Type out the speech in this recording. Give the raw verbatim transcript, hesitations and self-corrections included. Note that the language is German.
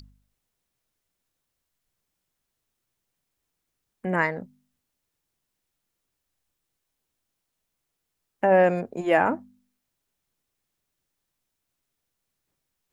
Nein. Ähm, ja.